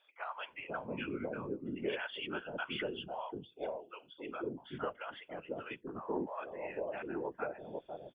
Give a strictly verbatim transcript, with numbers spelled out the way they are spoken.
quand même des noms heureux, les gens s'ils veulent marcher le soir, ils vont là aussi, ben, on se sent plus en sécurité, on va aller à la